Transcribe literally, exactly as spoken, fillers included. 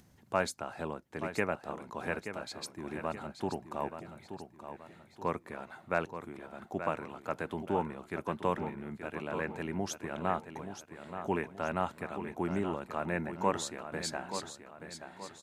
Paistaa heloitteli kevätaurinko hertaisesti yli vanhan Turun kaupungin, korkean, välkkyilevän kuparilla katetun tuomiokirkon tornin ympärillä lenteli mustia naakkoja, kuljettaen ahkerammin kuin milloinkaan ennen korsia pesäänsä.